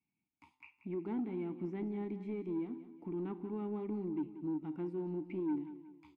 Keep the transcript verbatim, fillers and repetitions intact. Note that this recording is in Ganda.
Uganda yakuzannya Algeria ku lunaku lwa Walumbe mu mpaka z'omupiira.